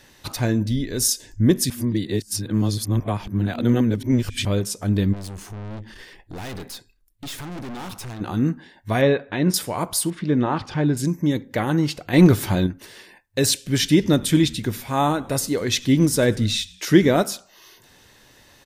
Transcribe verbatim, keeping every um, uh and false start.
Nachteilen, die es mit sich von wie es immer so nach man als an dem leidet. Ich fange mit den Nachteilen an, weil eins vorab, so viele Nachteile sind mir gar nicht eingefallen. Es besteht natürlich die Gefahr, dass ihr euch gegenseitig triggert.